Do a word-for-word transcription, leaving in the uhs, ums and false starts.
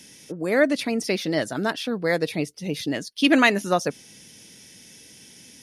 where the train station is. I'm not sure where the train station is. Keep in mind, this is also